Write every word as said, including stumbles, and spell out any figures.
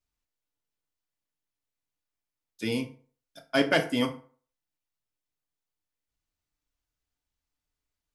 Sim, aí pertinho.